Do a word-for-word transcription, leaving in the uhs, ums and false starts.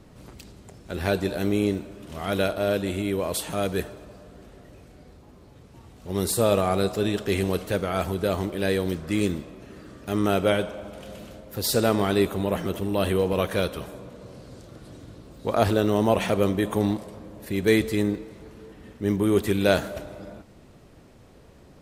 الهادي الأمين وعلى آله وأصحابه ومن سار على طريقهم واتبع هداهم إلى يوم الدين. أما بعد، فالسلام عليكم ورحمة الله وبركاته، وأهلا ومرحبا بكم في بيت من بيوت الله.